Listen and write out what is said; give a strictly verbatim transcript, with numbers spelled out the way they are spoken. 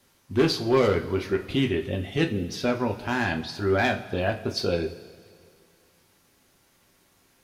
This word was repeated and hidden several times throughout the episode.